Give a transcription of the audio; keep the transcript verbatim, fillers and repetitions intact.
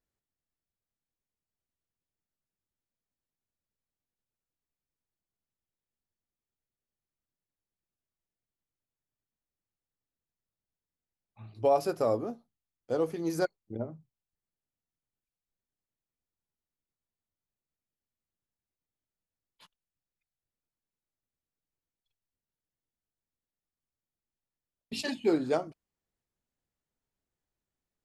Bahset abi. Ben o filmi izlemedim ya. Bir şey söyleyeceğim.